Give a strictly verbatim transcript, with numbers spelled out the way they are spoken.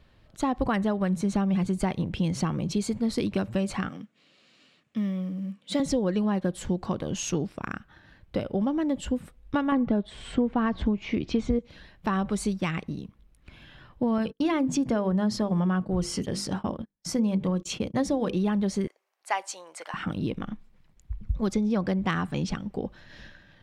在不管在文字上面还是在影片上面，其实那是一个非常嗯，算是我另外一个出口的抒发。对，我慢慢的出慢慢的抒发出去，其实反而不是压抑。我依然记得我那时候我妈妈过世的时候，四年多前，那时候我一样就是在经营这个行业嘛。我曾经有跟大家分享过，